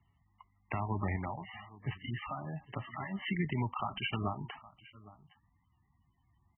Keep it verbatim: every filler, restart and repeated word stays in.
Darüber hinaus ist Israel das einzige demokratische Land,